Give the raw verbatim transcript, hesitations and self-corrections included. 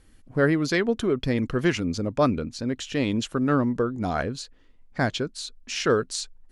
where he was able to obtain provisions in abundance in exchange for Nuremberg knives, hatchets, shirts,